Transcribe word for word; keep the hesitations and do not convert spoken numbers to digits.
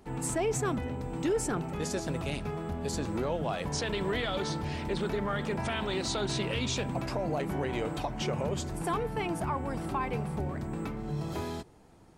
Say something. Do something. This isn't a game. This is real life. Sandy Rios is with the American Family Association. A pro-life radio talk show host. Some things are worth fighting for.